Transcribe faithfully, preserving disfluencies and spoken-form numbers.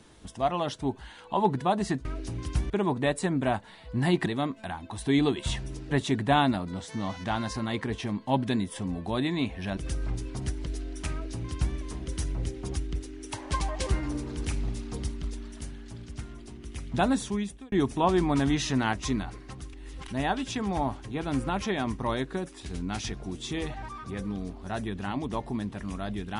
U stvaralaštvu ovog dvadeset prvog decembra najkre vam Ranko Stojilović. Trećeg dana, odnosno dana sa najkraćom obdanicom u godini, želim... Danas u istoriju plovimo na više načina. Najavit ćemo jedan značajan projekat naše kuće, jednu radiodramu, dokumentarnu radiodramu,